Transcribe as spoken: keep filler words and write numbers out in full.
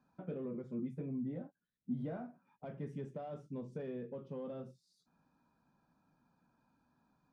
pero lo resolviste en un día y ya, a que si estás, no sé, ocho horas